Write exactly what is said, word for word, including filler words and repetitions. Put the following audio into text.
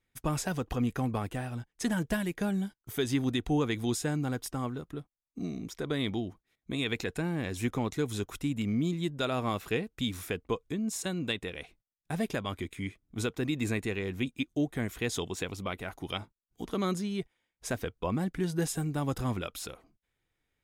Vous pensez à votre premier compte bancaire, là. Tu sais, dans le temps à l'école, là, vous faisiez vos dépôts avec vos scènes dans la petite enveloppe, là. Hum, c'était bien beau. Mais avec le temps, ce vieux compte-là vous a coûté des milliers de dollars en frais, puis vous ne faites pas une scène d'intérêt. Avec la Banque Q, vous obtenez des intérêts élevés et aucun frais sur vos services bancaires courants. Autrement dit, ça fait pas mal plus de scènes dans votre enveloppe, ça.